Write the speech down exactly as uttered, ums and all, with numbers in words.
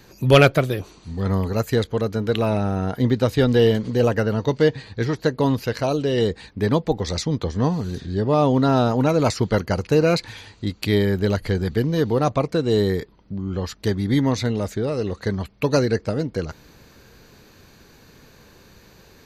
Buenas tardes. Bueno, gracias por atender la invitación de, de la cadena COPE. Es usted concejal de, de no pocos asuntos, ¿no? Lleva una, una de las supercarteras y que de las que depende buena parte de los que vivimos en la ciudad, de los que nos toca directamente la